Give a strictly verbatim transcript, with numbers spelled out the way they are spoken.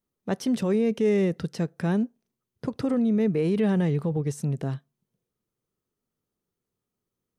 마침 저희에게 도착한 톡토로님의 메일을 하나 읽어보겠습니다.